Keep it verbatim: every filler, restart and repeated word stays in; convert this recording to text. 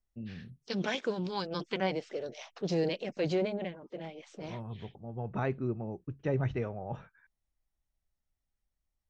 うん。でもバイクももう乗ってないですけどね。じゅうねん、やっぱりじゅうねんぐらい乗ってないですね。あー僕ももうバイクもう売っちゃいましたよ、も